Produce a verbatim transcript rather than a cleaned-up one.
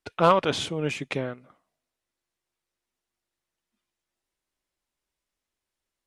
out as soon as you can.